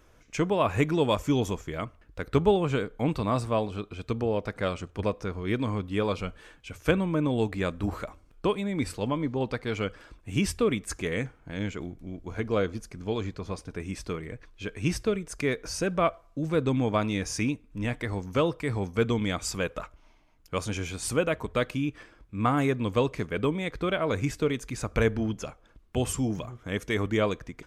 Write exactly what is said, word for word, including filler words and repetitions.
Čo bola Hegelová filozofia, tak to bolo, že on to nazval, že, že to bola taká, že podľa toho jednoho diela, že, že fenomenológia ducha. To inými slovami bolo také, že historické, že u, u Hegela je vždy dôležitosť vlastne tej histórie, že historické seba uvedomovanie si nejakého veľkého vedomia sveta. Vlastne, že, že svet ako taký má jedno veľké vedomie, ktoré ale historicky sa prebúdza, posúva, hej, v tej jeho dialektike.